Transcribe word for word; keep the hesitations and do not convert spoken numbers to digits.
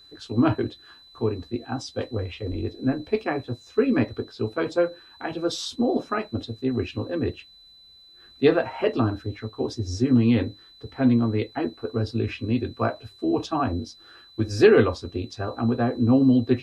pixel mode according to the aspect ratio needed, and then pick out a three megapixel photo out of a small fragment of the original image. The other headline feature, of course, is zooming in, depending on the output resolution needed, by up to four times, with zero loss of detail and without normal digital